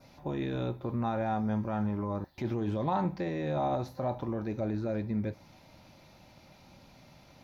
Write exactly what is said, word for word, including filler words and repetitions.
apoi turnarea membranelor hidroizolante, a straturilor de egalizare din beton.